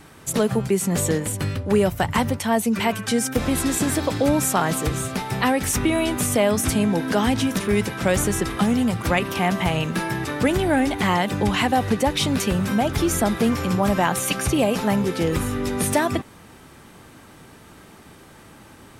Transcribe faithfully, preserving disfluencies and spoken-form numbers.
Local businesses. We offer advertising packages for businesses of all sizes. Our experienced sales team will guide you through the process of owning a great campaign. Bring your own ad or have our production team make you something in one of our sixty-eight languages. Start the